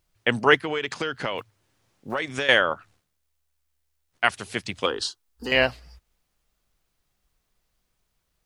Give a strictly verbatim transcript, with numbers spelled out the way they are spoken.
and Breakaway to Clear Coat right there after fifty plays. Yeah.